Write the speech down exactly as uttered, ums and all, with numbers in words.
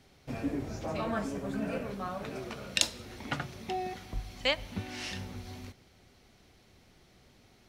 Home, si fos un dia normal. Sí?